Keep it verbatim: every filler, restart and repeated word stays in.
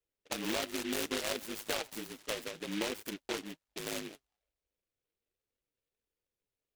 And love your neighbor as yourself, Jesus Christ, as the most important commandment.